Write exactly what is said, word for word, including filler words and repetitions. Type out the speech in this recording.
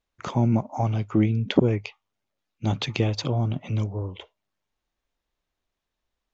come on a green twig, not to get on in the world.